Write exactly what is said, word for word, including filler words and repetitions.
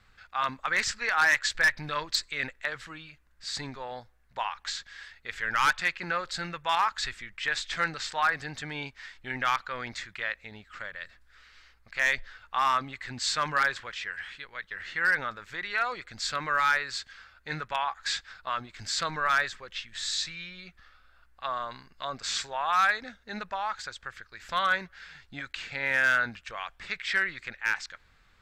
Um, basically, I expect notes in every single box. If you're not taking notes in the box, if you just turn the slides into me, you're not going to get any credit. Okay, um, you can summarize what you're what you're hearing on the video. You can summarize in the box. Um, you can summarize what you see um, on the slide in the box. That's perfectly fine. You can draw a picture. You can ask a